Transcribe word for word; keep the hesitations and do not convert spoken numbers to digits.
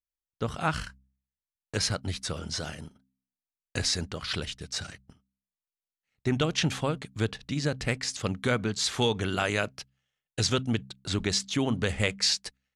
Doch ach, es hat nicht sollen sein. Es sind doch schlechte Zeiten. Dem deutschen Volk wird dieser Text von Goebbels vorgeleiert, es wird mit Suggestion behext,